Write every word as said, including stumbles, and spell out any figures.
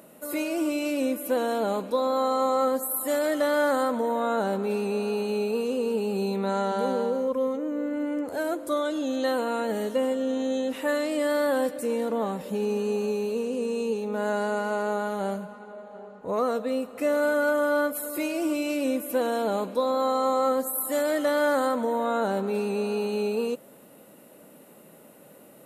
فيه فاض السلام عميما نور أطل على الحياة رحيما وبكفه فاض السلام عميما